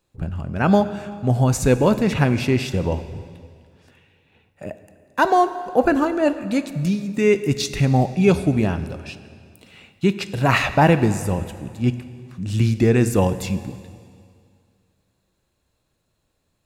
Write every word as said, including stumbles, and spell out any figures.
اوپنهایمر، اما محاسباتش همیشه اشتباه بود. اما اوپنهایمر یک دید اجتماعی خوبی هم داشت. یک رهبر به ذات بود، یک لیدر ذاتی بود.